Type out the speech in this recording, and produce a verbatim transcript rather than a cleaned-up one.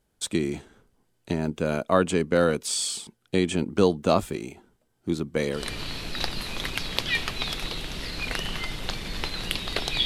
and uh, R J Barrett's agent Bill Duffy, who's a Bay Area.